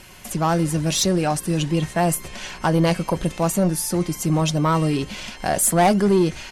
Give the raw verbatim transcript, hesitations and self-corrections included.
Festivali završili, ostao još Beer Fest, ali nekako pretpostavljam da su se utisci možda malo i uh, slegli.